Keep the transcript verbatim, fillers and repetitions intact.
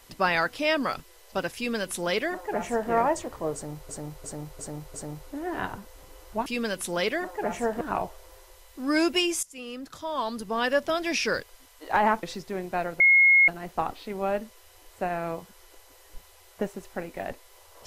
by our camera. But a few minutes later... Look at her, sure her eyes are closing. Sing, sing, sing, sing. Yeah. A few minutes later... Look at her, sure how. Ruby seemed calmed by the Thundershirt. I have to... She's doing better than I thought she would. So, this is pretty good.